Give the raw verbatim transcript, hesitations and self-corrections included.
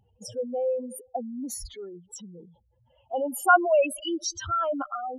This remains a mystery to me. And in some ways, each time I